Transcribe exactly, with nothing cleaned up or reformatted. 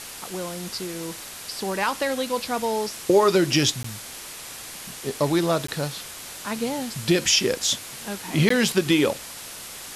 willing to sort out their legal troubles. Or they're just, are we allowed to cuss? I guess. Dipshits. Okay. Here's the deal.